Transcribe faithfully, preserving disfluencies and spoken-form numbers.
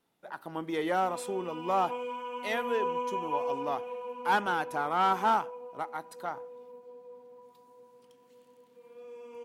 Akamwambia, ya Rasulullah, ewe mtume wa Allah, ama taraha ra'atka,